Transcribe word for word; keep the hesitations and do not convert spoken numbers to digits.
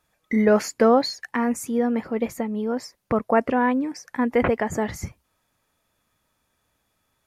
Los dos han sido mejores amigos por cuatro años antes de casarse.